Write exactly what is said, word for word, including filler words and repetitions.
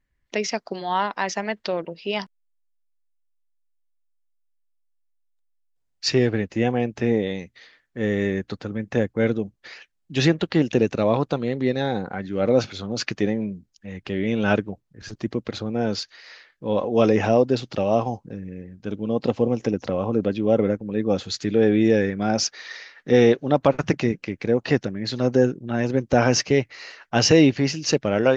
y se acomoda a esa metodología. Sí, definitivamente, eh, totalmente de acuerdo. Yo siento que el teletrabajo también viene a, a ayudar a las personas que tienen, eh, que viven largo, ese tipo de personas o, o alejados de su trabajo. Eh, de alguna u otra forma el teletrabajo les va a ayudar, ¿verdad? Como le digo, a su estilo de vida y demás. Eh, una parte que, que creo que también es una, de- una desventaja es que hace difícil separar la